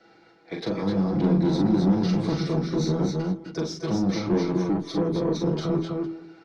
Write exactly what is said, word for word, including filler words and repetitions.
Hätte einer der gesunde Menschenverstand gesagt, dass tonnenschwere Flugzeuge aus Metall